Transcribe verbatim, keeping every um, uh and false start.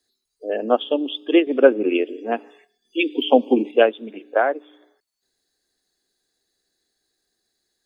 É, nós somos treze brasileiros, né? Cinco são policiais militares,